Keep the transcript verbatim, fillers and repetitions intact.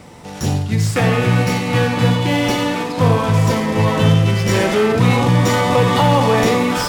You say you're looking for someone who's never weak, but always